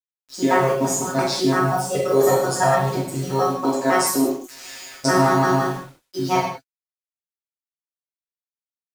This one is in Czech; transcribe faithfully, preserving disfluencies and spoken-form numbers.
Ahoj posluchači, já moc děkuji za poslání do tvýho podcastu. Je